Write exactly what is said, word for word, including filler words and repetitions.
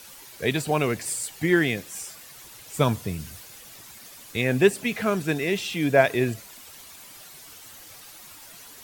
They just want to experience something. And this becomes an issue that is